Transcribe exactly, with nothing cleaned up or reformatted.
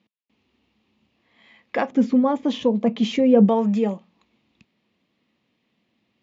Как ты с ума сошел, так еще и обалдел.